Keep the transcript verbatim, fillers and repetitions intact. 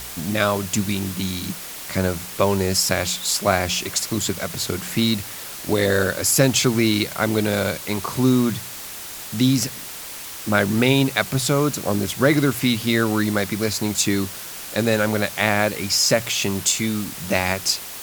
now doing the kind of bonus slash, slash exclusive episode feed, where essentially I'm going to include these, my main episodes on this regular feed here where you might be listening to, and then I'm going to add a section to that